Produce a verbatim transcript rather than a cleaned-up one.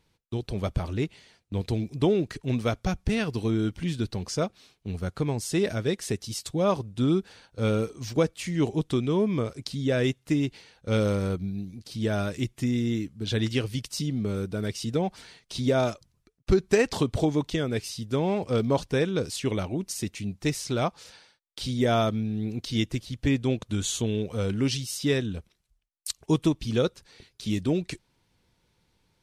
dont on va parler, dont on, donc on ne va pas perdre plus de temps que ça. On va commencer avec cette histoire de euh, voiture autonome qui a été, euh, qui a été, j'allais dire victime d'un accident, qui a peut-être provoqué un accident euh, mortel sur la route. C'est une Tesla qui a, qui est équipée donc de son euh, logiciel autopilote, qui est donc